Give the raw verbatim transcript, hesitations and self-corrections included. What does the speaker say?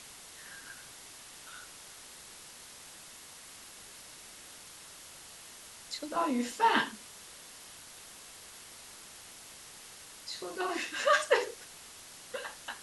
秋刀鱼饭，秋刀鱼饭。